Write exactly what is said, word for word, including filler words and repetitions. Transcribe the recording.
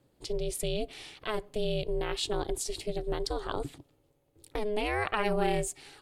D C at the National Institute of Mental Health. And there I was